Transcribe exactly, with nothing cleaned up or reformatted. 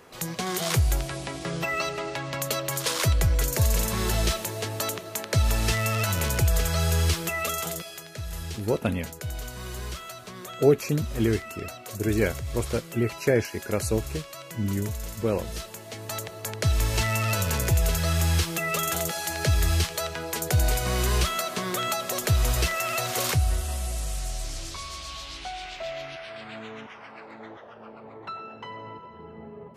Вот они. Очень легкие. Друзья, просто легчайшие кроссовки New Balance.